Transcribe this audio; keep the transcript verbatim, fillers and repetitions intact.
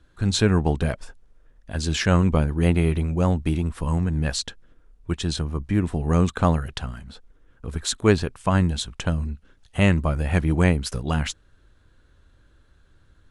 considerable depth, as is shown by the radiating well-beating foam and mist, which is of a beautiful rose color at times, of exquisite fineness of tone, and by the heavy waves that lash